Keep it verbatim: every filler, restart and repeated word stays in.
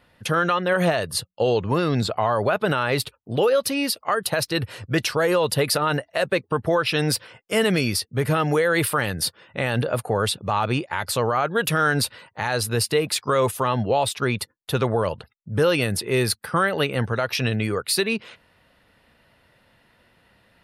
turned on their heads, old wounds are weaponized, loyalties are tested, betrayal takes on epic proportions, enemies become wary friends, and, of course, Bobby Axelrod returns as the stakes grow from Wall Street to the world. Billions is currently in production in New York City.